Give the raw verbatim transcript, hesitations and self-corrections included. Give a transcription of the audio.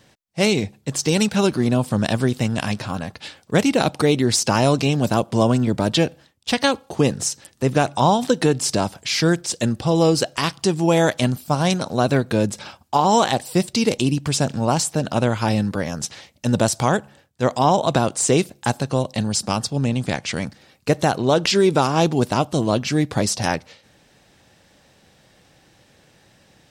Hey, it's Danny Pellegrino from Everything Iconic. Ready to upgrade your style game without blowing your budget? Check out Quince. They've got all the good stuff, shirts and polos, activewear, and fine leather goods, all at fifty to eighty percent less than other high-end brands. And the best part? They're all about safe, ethical, and responsible manufacturing. Get that luxury vibe without the luxury price tag.